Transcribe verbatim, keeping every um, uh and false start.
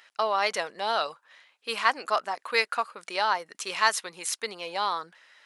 Oh, I don't know. He hadn't got that queer cock of the eye that he has when he's spinning a yarn.